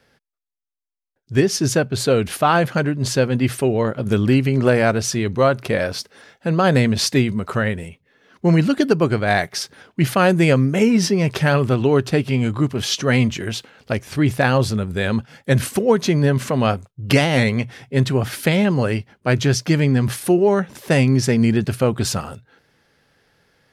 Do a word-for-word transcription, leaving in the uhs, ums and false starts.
This is episode five hundred seventy-four of the Leaving Laodicea broadcast, and my name is Steve McCraney. When we look at the book of Acts, we find the amazing account of the Lord taking a group of strangers, like three thousand of them, and forging them from a gang into a family by just giving them four things they needed to focus on.